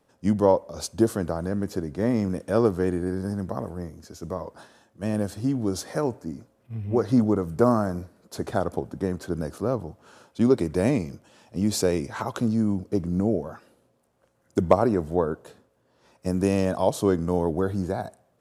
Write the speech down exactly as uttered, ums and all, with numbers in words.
You brought a different dynamic to the game that elevated it. It ain't about the rings. It's about, man, if he was healthy, mm-hmm. what he would have done to catapult the game to the next level. So you look at Dame and you say, how can you ignore the body of work and then also ignore where he's at?